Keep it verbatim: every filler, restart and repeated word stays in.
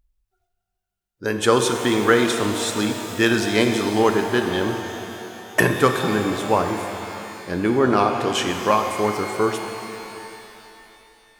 Then Joseph, being raised from sleep, did as the angel of the Lord had bidden him, and took unto him his wife, and knew her not till she had brought forth her first